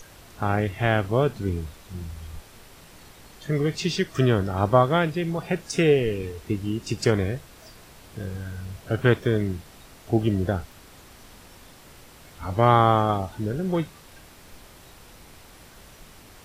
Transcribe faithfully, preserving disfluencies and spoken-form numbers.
I have a dream. 천구백칠십구 년 아바가 이제 뭐 해체되기 직전에 어, 발표했던 곡입니다. 아바 하면은 뭐